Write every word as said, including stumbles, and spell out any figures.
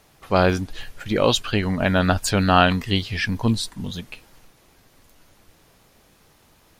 wegweisend für die Ausprägung einer nationalen griechischen Kunstmusik.